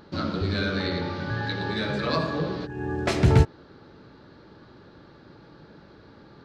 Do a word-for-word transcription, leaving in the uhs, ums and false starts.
tanto vida de, tengo vida de trabajo.